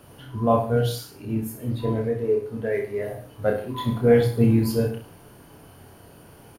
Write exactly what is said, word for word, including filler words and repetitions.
Blockers is generally a good idea, but it requires the user